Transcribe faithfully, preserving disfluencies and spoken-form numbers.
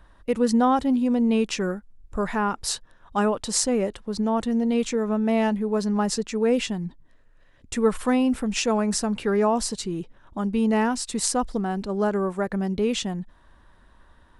It was not in human nature, perhaps, I ought to say it, was not in the nature of a man who was in my situation, to refrain from showing some curiosity on being asked to supplement a letter of recommendation.